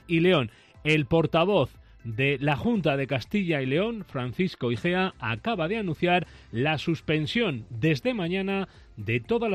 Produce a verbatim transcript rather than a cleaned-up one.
y León. El portavoz de la Junta de Castilla y León, Francisco Igea, acaba de anunciar la suspensión desde mañana de todas las